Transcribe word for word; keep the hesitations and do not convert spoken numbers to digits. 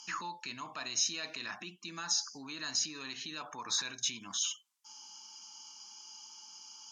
dijo que no parecía que las víctimas hubieran sido elegidas por ser chinos.